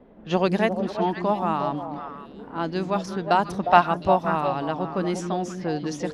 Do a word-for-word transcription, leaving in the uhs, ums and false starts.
Je regrette qu'on soit encore à à devoir se battre par rapport à la reconnaissance de cer